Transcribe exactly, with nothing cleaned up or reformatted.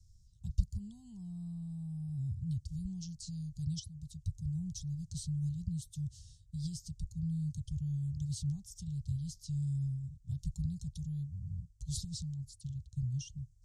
Опекуном, нет, вы можете, конечно, быть опекуном человека с инвалидностью. Есть опекуны, которые до восемнадцати лет, а есть опекуны, которые после восемнадцати лет, конечно.